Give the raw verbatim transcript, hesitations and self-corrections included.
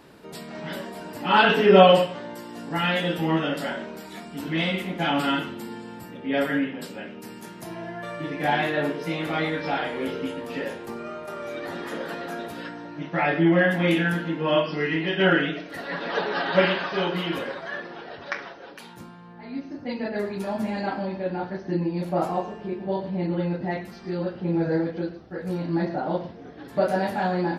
Honestly, though, Ryan is more than a friend. He's a man you can count on if you ever need anything. He's a guy that would stand by your side while you're keeping shit. He'd probably be wearing waders and gloves so he didn't get dirty, but he'd still be there. I used to think that there would be no man not only good enough for Sydney, but also capable of handling the package deal that came with her, which was Brittany and myself. But then I finally met